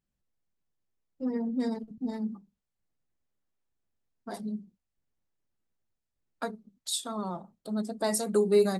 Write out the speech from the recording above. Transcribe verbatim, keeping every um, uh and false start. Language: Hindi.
हम्म हम्म हम्म। वही। अच्छा, तो मतलब पैसा डूबेगा